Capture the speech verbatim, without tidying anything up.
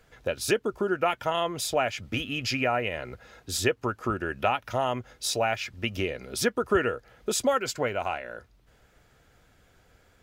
That's ZipRecruiter.com slash B-E-G-I-N. ZipRecruiter.com slash begin. ZipRecruiter, the smartest way to hire.